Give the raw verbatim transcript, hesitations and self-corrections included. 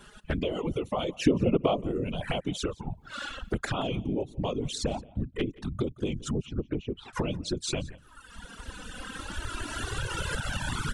and there with her five children about her in a happy circle, the kind wolf mother sat and ate the good things which the bishop's friends had sent.